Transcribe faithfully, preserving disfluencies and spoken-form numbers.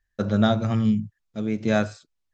खतरनाक हम अभी इतिहास